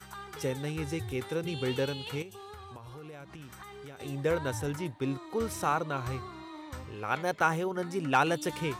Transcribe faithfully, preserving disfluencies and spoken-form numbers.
चेन्नई जे केतिरनि ई बिल्डरनि खे माहौलियाती या ईंदड़ नसल जी बिल्कुलु सार नाहे। लानत आहे उन्हनि जी लालच खे।